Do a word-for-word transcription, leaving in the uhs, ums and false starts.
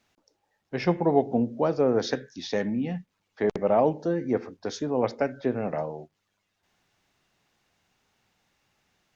Això provoca un quadre de septicèmia, febre alta i afectació de l'estat general.